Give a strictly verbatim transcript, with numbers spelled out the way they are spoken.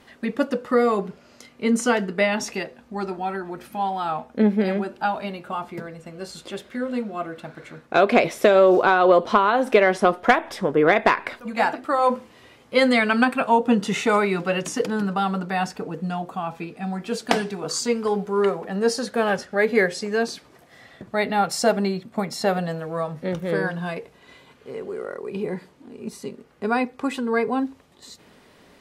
We put the probe inside the basket where the water would fall out, mm-hmm. and without any coffee or anything. This is just purely water temperature. Okay, so uh, we'll pause, get ourselves prepped. We'll be right back. You got the probe in there, and I'm not going to open to show you, but it's sitting in the bottom of the basket with no coffee, and we're just going to do a single brew. And this is going to, right here, see this? Right now it's seventy point seven in the room, mm-hmm. Fahrenheit. Where are we here? You see, am I pushing the right one?